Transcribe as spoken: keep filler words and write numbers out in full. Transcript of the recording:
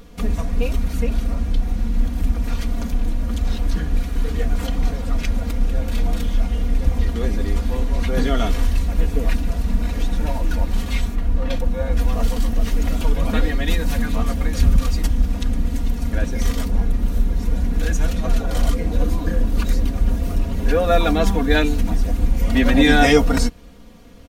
Okay, see? Bienvenidos acá a la prensa de Brasil. Gracias. Debo dar la más cordial bienvenida.